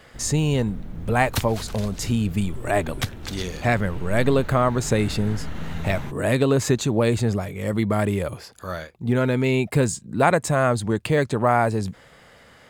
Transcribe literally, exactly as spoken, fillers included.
seeing black folks on T V regular, yeah, having regular conversations, have regular situations like everybody else. Right. You know what I mean? Because a lot of times we're characterized as